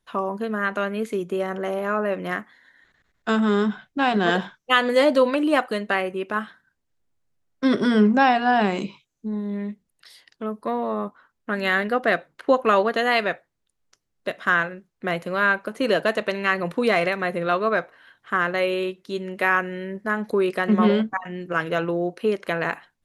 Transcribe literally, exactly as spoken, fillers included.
ท้องขึ้นมาตอนนี้สี่เดือนแล้วอะไรแบบเนี้ยอ่าฮะได้นะงานมันจะได้ดูไม่เรียบเกินไปดีปะอืมอืมได้ได้อืมแล้วก็บางงานก็แบบพวกเราก็จะได้แบบแบบหาหมายถึงว่าก็ที่เหลือก็จะเป็นงานของผู้ใหญ่แล้วหมายถึงเราก็แบบหาอะไรกินกันนั่งคุยกันเมาอือฮึกันหลังจากรู้เพศกันแล้ว